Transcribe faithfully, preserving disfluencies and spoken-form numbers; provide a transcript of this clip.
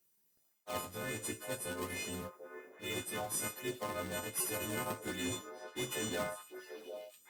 Arda était prête à l'origine, et était encerclée par la mer extérieure appelée Ekaya.